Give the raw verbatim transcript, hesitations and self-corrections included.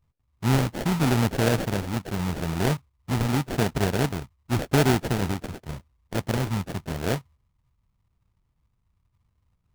Необходимо ли началась развитие на Земле эволюция природы, история человечества? Вопрос не читая.